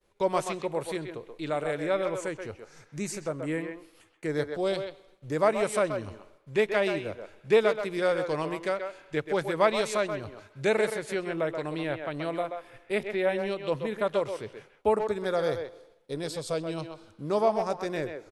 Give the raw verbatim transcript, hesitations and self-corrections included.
coma cinco por ciento. Y la realidad de los hechos dice también que después de varios años de caída de la actividad económica, después de varios años de recesión en la economía española, este año dos mil catorce, por primera vez en esos años, no vamos a tener